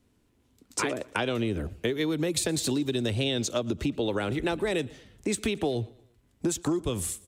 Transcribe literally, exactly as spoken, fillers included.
to I, it. I don't either. It, it would make sense to leave it in the hands of the people around here. Now, granted, these people, this group of